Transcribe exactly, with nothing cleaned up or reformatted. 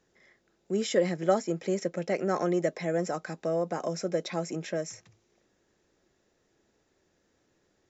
we should have laws in place to protect not only the parents or couple but also the child's interests